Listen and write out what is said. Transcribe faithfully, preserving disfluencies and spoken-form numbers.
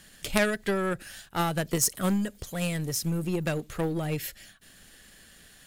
character uh, that this unplanned, this movie about pro-life